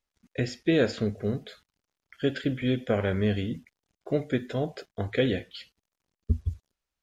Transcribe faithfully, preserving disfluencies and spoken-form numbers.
S P à son compte, rétribuée par la mairie, compétente en kayak.